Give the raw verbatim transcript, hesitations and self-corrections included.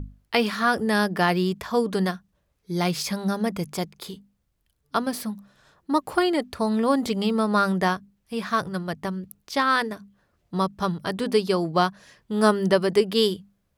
ꯑꯩꯍꯥꯛꯅ ꯒꯥꯔꯤ ꯊꯧꯗꯨꯅ ꯂꯥꯏꯁꯪ ꯑꯃꯗ ꯆꯠꯈꯤ ꯑꯃꯁꯨꯡ ꯃꯈꯣꯏꯅ ꯊꯣꯡ ꯂꯣꯟꯗ꯭ꯔꯤꯉꯩ ꯃꯃꯥꯡꯗ ꯑꯩꯍꯥꯛꯅ ꯃꯇꯝ ꯆꯥꯅ ꯃꯐꯝ ꯑꯗꯨꯗ ꯌꯧꯕ ꯉꯝꯗꯕꯗꯒꯤ